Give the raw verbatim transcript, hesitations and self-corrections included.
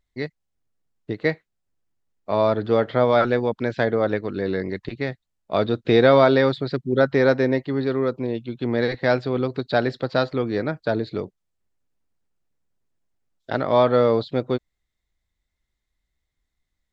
ये ठीक है। और जो अठारह वाले वो अपने साइड वाले को ले लेंगे, ठीक है। और जो तेरह वाले हैं उसमें से पूरा तेरह देने की भी जरूरत नहीं है, क्योंकि मेरे ख्याल से वो लोग तो चालीस पचास लोग ही है ना, चालीस लोग, है ना। और उसमें कोई